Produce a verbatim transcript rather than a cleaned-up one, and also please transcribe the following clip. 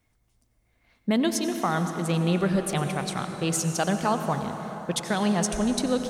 Mendocino Farms is a neighborhood sandwich restaurant based in Southern California, which currently has twenty-two locations